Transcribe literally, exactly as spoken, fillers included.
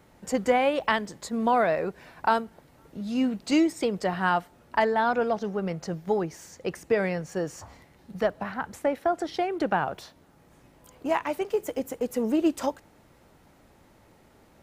Today and tomorrow, um, you do seem to have allowed a lot of women to voice experiences that perhaps they felt ashamed about. Yeah, I think it's, it's, it's a really talk